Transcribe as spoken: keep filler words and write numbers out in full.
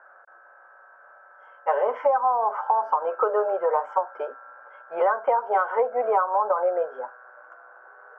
Référent en France en économie de la santé, il intervient régulièrement dans les médias.